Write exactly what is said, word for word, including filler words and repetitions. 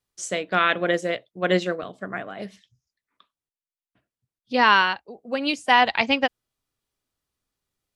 say, God, what is it? What is your will for my life? Yeah. When you said, I think that